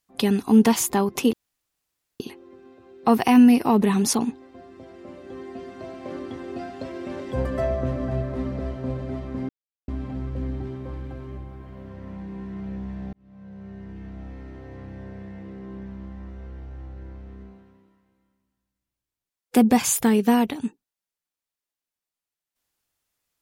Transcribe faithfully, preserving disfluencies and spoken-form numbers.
om detta och till av Emmy Abrahamsson. Det bästa i världen.